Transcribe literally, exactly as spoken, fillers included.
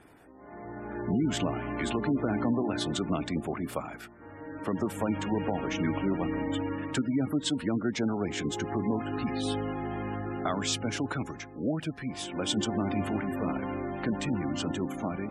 Newsline is looking back on the lessons of nineteen forty-five. From the fight to abolish nuclear weapons, to the efforts of younger generations to promote peace. Our special coverage, War to Peace, Lessons of nineteen forty-five, continues until Friday.